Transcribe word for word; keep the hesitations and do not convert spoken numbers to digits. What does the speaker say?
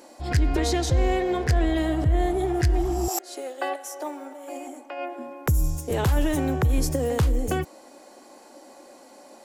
Tu peux chercher le nom de l'ennemi. Chérie, laisse tomber. Les rageux nous pistent.